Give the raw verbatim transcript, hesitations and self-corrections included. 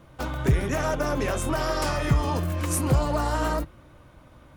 Ты рядом, я знаю, снова